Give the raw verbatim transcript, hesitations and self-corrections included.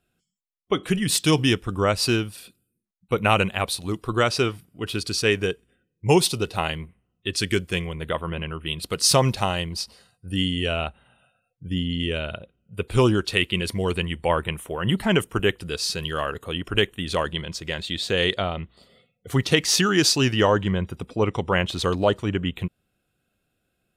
But could you still be a progressive, but not an absolute progressive, which is to say that most of the time it's a good thing when the government intervenes, but sometimes the uh, the uh, the pill you're taking is more than you bargained for. And you kind of predict this in your article. You predict these arguments against. You say, um, if we take seriously the argument that the political branches are likely to be con-